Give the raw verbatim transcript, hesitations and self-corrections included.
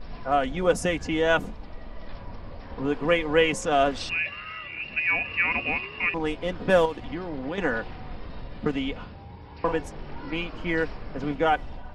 uh, U S A T F. It was a great race. Uh, inbuilt your winner for the performance meet here, as we've got